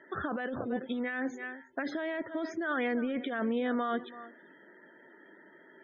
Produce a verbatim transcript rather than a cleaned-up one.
خبر خوب این است و شاید حسن آینده جمعی ما